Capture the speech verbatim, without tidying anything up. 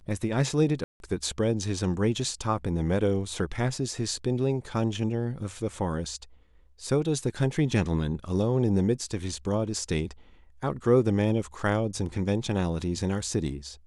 as the isolated oak that spreads his umbrageous top in the meadow surpasses his spindling congener of the forest, so does the country gentleman, alone in the midst of his broad estate, outgrow the man of crowds and conventionalities in our cities.